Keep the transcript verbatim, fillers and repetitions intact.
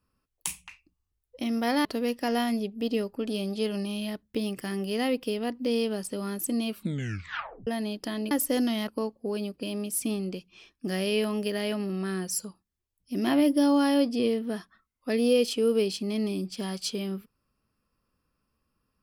Embala atobeka langi bbiri okuli enjeru n'eya pinka ng'erabika ebadde yeebase wansi n'efuula n'etandika eno yako okuwenyuka emisinde nga yeeyongerayo mu maaso. Emabega waayo gy'eva waliyo ekiwuba ekinene ekya kyenvu.